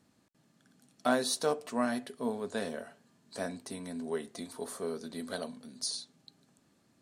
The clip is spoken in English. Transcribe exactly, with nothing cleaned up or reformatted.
I stopped right over there, panting and waiting for further developments.